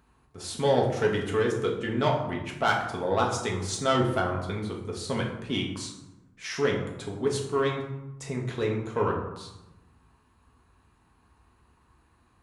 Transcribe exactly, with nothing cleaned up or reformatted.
The small tributaries that do not reach back to the lasting snow fountains of the summit peaks shrink to whispering, tinkling currents.